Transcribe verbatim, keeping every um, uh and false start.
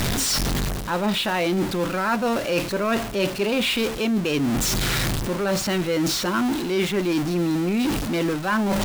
Abaixar entorrado et, et crèche en vent. Pour la Saint-Vincent, les gelées diminuent, mais le vent